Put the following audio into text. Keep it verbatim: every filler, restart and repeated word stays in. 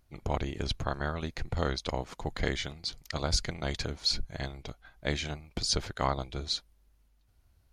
body is primarily composed of Caucasians, Alaskan Natives, and Asian Pacific Islanders.